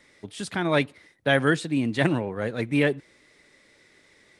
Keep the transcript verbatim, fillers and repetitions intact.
It's just kind of like diversity in general, right? Like the